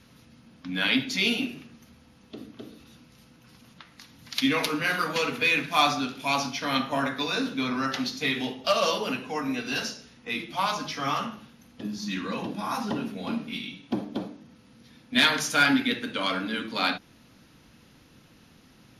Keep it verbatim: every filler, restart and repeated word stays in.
nineteen. If you don't remember what a beta-positive positron particle is, go to reference table O, and according to this, a positron is zero positive one e. Now it's time to get the daughter nuclide.